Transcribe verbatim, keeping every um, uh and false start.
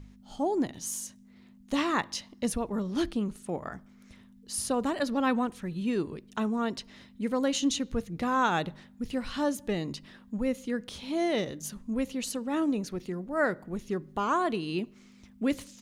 wholeness. That is what we're looking for. So that is what I want for you. I want your relationship with God, with your husband, with your kids, with your surroundings, with your work, with your body, with